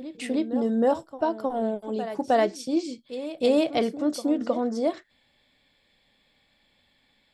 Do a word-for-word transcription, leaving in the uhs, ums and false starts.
tulipes ne meurent pas quand on les coupe à la tige et elles continuent de grandir.